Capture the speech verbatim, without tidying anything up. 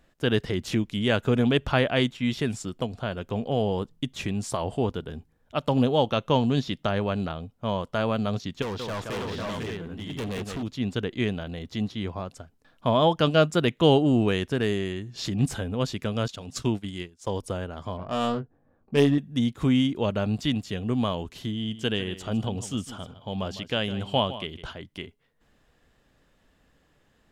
这个摕手机啊，可能要拍 I G 限时动态了，讲哦，一群扫货的人啊。当然我有甲讲，阮是台湾人哦，台湾人是就有消费能力，一定会促进这个越南的经济发展。好、哦啊，我感觉这个购物的这个行程，我是感觉上趣味的所在啦吼、哦、啊。要离开越南进前，阮嘛有去这个传统市场，吼嘛是甲因画价抬价。